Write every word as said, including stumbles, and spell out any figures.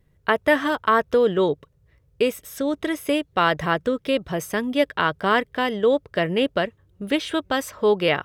अतः आतो लोप, इस सूत्र से पाधातु के भसंज्ञक आकार का लोप करने पर विश्वपस् हो गया।